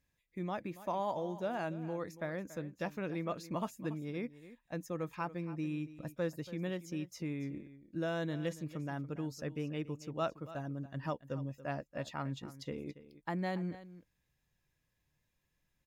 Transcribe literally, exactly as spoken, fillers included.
who might be far older and more experienced and definitely much smarter than you, and sort of having the, I suppose, the humility to learn and listen from them, but also being able to work with them and, and help them with their, their challenges too. And then